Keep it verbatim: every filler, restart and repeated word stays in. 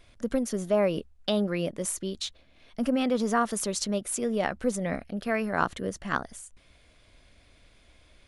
The prince was very angry at this speech, and commanded his officers to make Celia a prisoner and carry her off to his palace.